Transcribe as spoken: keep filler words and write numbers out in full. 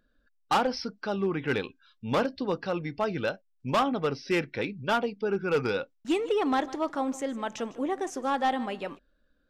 அரசு கல்லூரிகளில் மருத்துவ கல்வி பயில மாணவர் சேர்க்கை நடைபெறுகிறது. இந்திய மருத்துவ கவுன்சில் மற்றும் உலக சுகாதார மையம்